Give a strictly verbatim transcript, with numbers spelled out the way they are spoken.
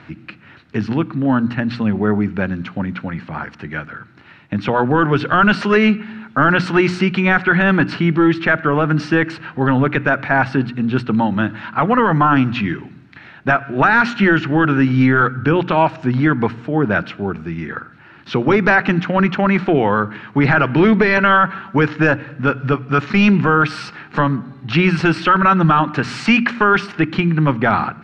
week is look more intentionally where we've been in twenty twenty-five together. And so our word was earnestly, earnestly seeking after him. It's Hebrews chapter eleven, six. We're going to look at that passage in just a moment. I want to remind you that last year's word of the year built off the year before that's word of the year. So way back in twenty twenty-four, we had a blue banner with the, the, the, the theme verse from Jesus' Sermon on the Mount to seek first the kingdom of God.